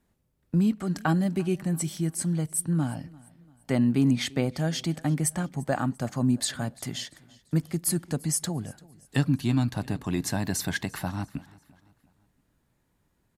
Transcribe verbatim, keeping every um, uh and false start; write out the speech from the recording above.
Miep und Anne begegnen sich hier zum letzten Mal. Denn wenig später steht ein Gestapo-Beamter vor Mieps Schreibtisch mit gezückter Pistole. Irgendjemand hat der Polizei das Versteck verraten.